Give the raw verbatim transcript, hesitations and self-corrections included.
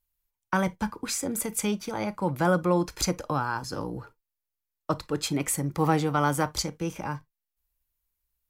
Ale pak už jsem se cítila jako velbloud před oázou. Odpočinek jsem považovala za přepich a